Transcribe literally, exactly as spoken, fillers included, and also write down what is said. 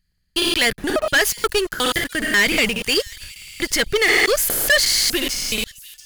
ఈ క్లర్క్ ను bus booking counter కు దారి అడిగితే చెప్పినట్టు